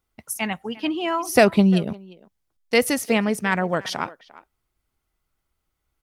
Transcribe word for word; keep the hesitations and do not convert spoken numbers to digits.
And if we can heal, so can you. This is Families Matter Workshop.